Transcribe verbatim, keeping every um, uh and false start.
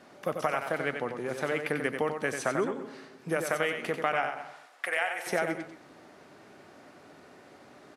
Pues para hacer deporte. Ya sabéis que el deporte es salud, ya sabéis que para crear ese hábito